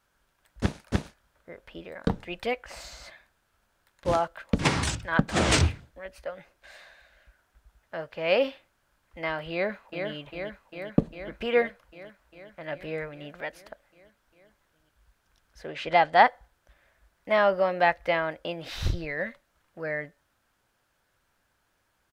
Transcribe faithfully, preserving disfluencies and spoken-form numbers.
Repeater on three ticks. Block. Not touch. Redstone. Okay. Now here, we here, need here, here, here, repeater, here, here, and up here we need redstone. So we should have that. Now going back down in here, where